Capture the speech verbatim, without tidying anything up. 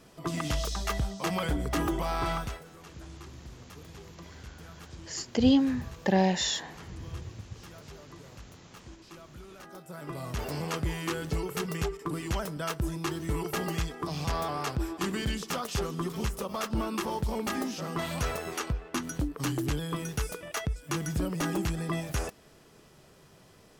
Стрім треш.